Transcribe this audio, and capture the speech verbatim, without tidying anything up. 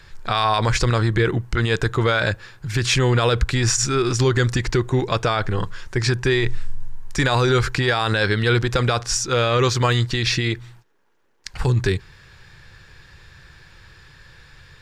a máš tam na výběr úplně takové většinou nálepky s, s logem TikToku a tak, no. Takže ty, ty náhledovky, já nevím, měli by tam dát uh, rozmanitější fonty.